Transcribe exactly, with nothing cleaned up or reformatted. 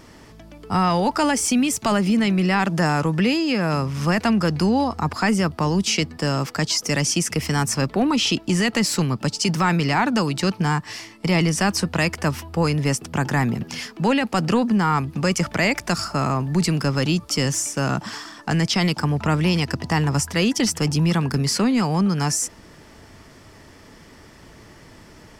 Около семь с половиной миллиарда рублей в этом году Абхазия получит в качестве российской финансовой помощи. Из этой суммы почти два миллиарда уйдет на реализацию проектов по инвестпрограмме. Более подробно об этих проектах будем говорить с начальником управления капитального строительства Демиром Гамисонио. Он у нас